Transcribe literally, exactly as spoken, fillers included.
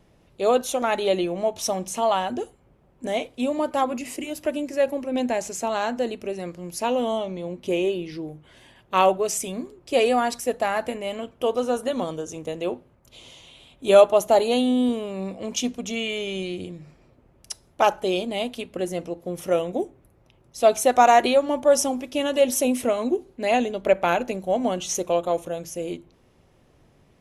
Eu adicionaria ali uma opção de salada, né? E uma tábua de frios para quem quiser complementar essa salada ali, por exemplo, um salame, um queijo, algo assim, que aí eu acho que você tá atendendo todas as demandas, entendeu? E eu apostaria em um tipo de patê, né? Que, por exemplo, com frango. Só que separaria uma porção pequena dele sem frango, né? Ali no preparo, tem como, antes de você colocar o frango, você